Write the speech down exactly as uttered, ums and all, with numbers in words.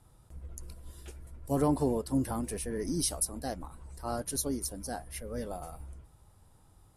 包装库通常只是一小层代码，它之所以存在是为了